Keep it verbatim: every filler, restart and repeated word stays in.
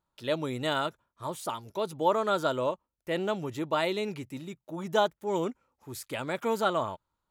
फाटल्या म्हयन्याक हांव सामकोच बरो ना जालों तेन्ना म्हजे बायलेन घेतिल्ली कुयदाद पळोवन हुस्क्यामेकळों जालों हांव.